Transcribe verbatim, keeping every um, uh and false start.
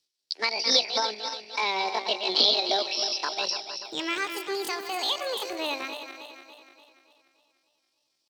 Maar dat zie je gewoon uh, dat dit een hele logische stap is. Ja, maar had het niet al veel eerder moeten gebeuren?